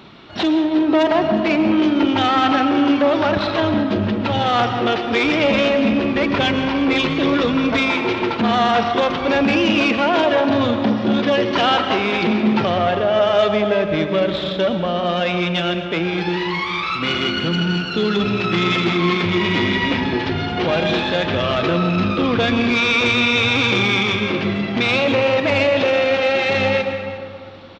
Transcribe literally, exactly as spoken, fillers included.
ചുംബനത്തിൻ ആനന്ദ വർഷം ആത്മപ്രിയന്റെ കണ്ണിൽ തുളുമ്പി ആ സ്വപ്നനീഹാരമുത്തുകൾ ചാത്തി പാരാവിലതി വർഷമായി ഞാൻ പെയ്തു മേഘം തുളുമ്പി വർഷകാലം തുടങ്ങി.